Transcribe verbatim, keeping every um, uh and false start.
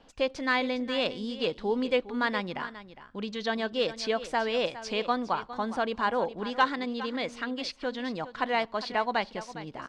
스테튼 아일랜드의 이익에 도움이 될 뿐만 아니라 우리 주 전역의 지역사회의 재건과 건설이 바로 우리가 하는 일임을 상기시켜주는 역할을 할 것이라고 밝혔습니다.